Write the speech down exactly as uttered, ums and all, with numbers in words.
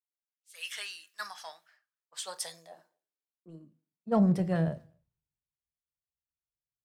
谁可以那么红？我说真的，你用这个